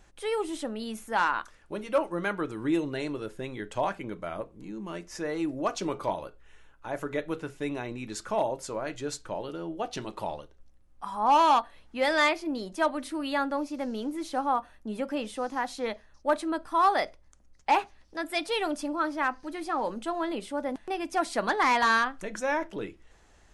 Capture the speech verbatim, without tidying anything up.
这又是什么意思啊？ When you don't remember the real name of the thing you're talking about, you might say whatchamacallit. I forget what the thing I need is called, so I just call it a whatchamacallit. 哦，原来是你叫不出一样东西的名字时候，你就可以说它是 whatchamacallit. 哎，那在这种情况下，不就像我们中文里说的那个叫什么来啦？ Exactly.